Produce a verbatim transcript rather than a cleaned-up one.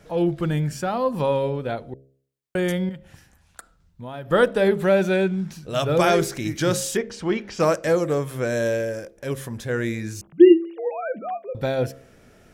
opening salvo that we're doing my birthday present. Lebowski, no, just six weeks out of uh, out from Terry's. Lebowski.